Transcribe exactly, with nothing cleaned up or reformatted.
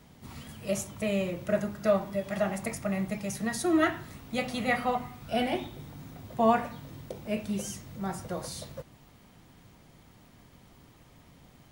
este producto, de, perdón, este exponente que es una suma, y aquí dejo n por x más dos.